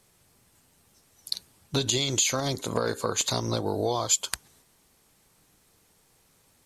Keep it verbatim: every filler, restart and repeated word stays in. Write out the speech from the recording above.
The jeans shrank the very first time they were washed.